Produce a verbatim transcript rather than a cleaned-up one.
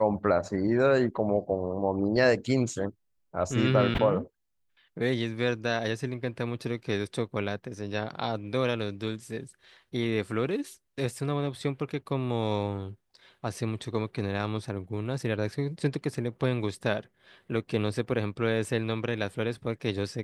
Complacida y como, como niña de quince así tal cual. Ujú. Oye, es verdad, a ella sí le encanta mucho lo que es los chocolates, ella adora los dulces. Y de flores, es una buena opción porque como hace mucho como que no le damos algunas y la verdad es que siento que se le pueden gustar. Lo que no sé, por ejemplo, es el nombre de las flores porque yo sé